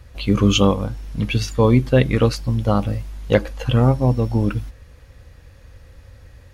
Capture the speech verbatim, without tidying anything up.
"Kwiatki różowe, nieprzyzwoite i rosną dalej, jak trawa do góry."